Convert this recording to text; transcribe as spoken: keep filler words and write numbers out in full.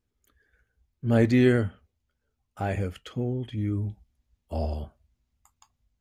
My dear, I have told you all.